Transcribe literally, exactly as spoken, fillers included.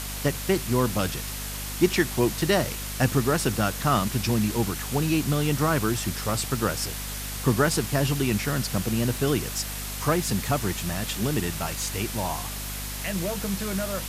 that fit your budget. Get your quote today at Progressive dot com to join the over twenty-eight million drivers who trust Progressive. Progressive Casualty Insurance Company and Affiliates. Price and coverage match limited by state law. And welcome to another